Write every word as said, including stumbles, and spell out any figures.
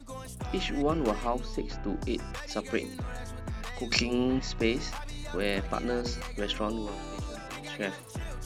Each one will house six to eight separate cooking space where partners restaurant will feature chef.